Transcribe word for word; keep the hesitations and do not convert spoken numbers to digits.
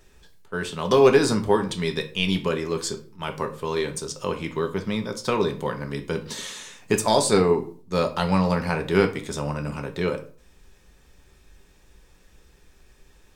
person. Although it is important to me that anybody looks at my portfolio and says, oh, he'd work with me. That's totally important to me. But it's also the, I want to learn how to do it because I want to know how to do it.